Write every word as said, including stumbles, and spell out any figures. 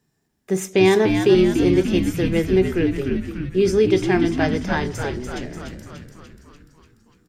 The span of themes indicates the rhythmic grouping, usually determined by the time signature.